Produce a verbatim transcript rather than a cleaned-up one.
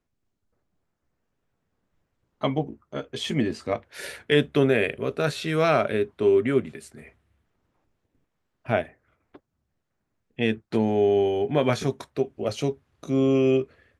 あ、僕、あ、趣味ですか？えっとね、私は、えっと、料理ですね。はい。えっと、まあ、和食と、和食